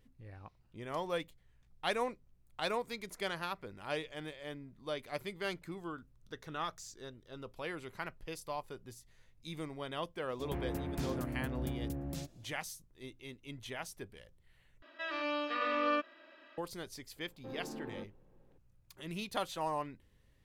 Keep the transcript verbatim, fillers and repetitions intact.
Yeah. You know, like I don't I don't think it's going to happen. I and and like I think Vancouver, the Canucks and, and the players are kind of pissed off that this even went out there a little bit, even though they're handling it just in in jest a bit. Sportsnet six fifty yesterday, and he touched on